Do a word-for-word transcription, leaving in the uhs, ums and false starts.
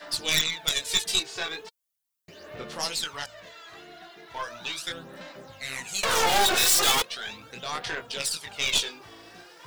Sway, but in fifteen seventeen, the Protestant Martin Luther, and he called this doctrine the doctrine of justification